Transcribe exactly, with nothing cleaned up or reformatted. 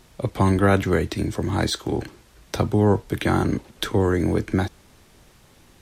Upon graduating from high school, Tabor began touring with Metallica.